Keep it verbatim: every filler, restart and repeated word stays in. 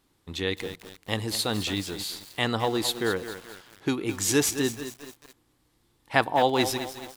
and Jacob, and his son Jesus, and the Holy Spirit, who existed, have always